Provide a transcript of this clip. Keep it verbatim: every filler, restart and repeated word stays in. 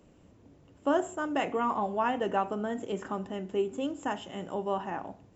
First some background on why the government is contemplating such an overhaul